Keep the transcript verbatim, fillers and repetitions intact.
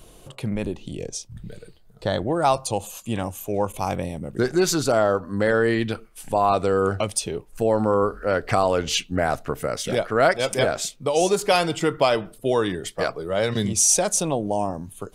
committed he is. Committed. Okay, we're out till, you know, four or five A M every day. This is our married father of two, former uh, college math professor, yeah. correct? Yep, yep. Yes. The oldest guy on the trip by four years, probably, yep. right? I mean, he sets an alarm for